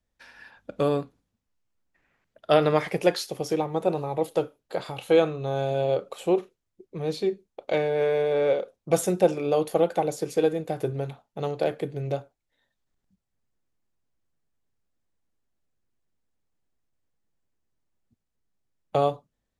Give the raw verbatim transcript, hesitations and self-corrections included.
اه، انا ما حكيتلكش تفاصيل عامه، انا عرفتك حرفيا آه، قشور. ماشي. أه بس انت لو اتفرجت على السلسله دي انت هتدمنها، انا متاكد من ده. اه،